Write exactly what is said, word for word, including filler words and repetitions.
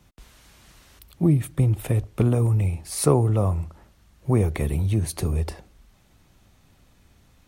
We've been fed baloney so long, we're getting used to it.